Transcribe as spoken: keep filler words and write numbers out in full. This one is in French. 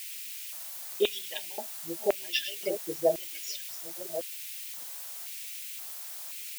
Évidemment, vous corrigerez quelques aberrations.